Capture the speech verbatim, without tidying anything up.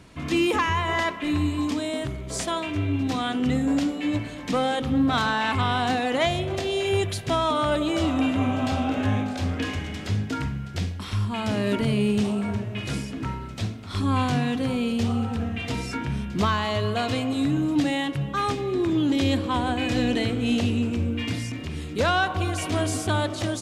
Be happy with someone new, but my heart aches for you. Heart aches, heart aches. My loving you meant only heart aches. Your kiss was such a